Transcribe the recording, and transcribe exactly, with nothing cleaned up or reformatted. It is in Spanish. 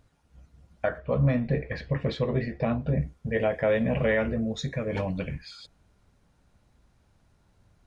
Actualmente es profesor visitante de la Academia Real de Música de Londres.